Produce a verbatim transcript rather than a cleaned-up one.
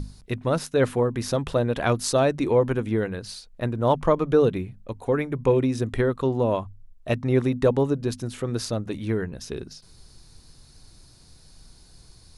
It must therefore be some planet outside the orbit of Uranus, and in all probability, according to Bode's empirical law, at nearly double the distance from the Sun that Uranus is.